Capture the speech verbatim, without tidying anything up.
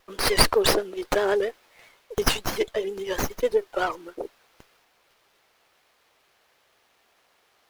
Francesco Sanvitale étudie à l'université de Parme.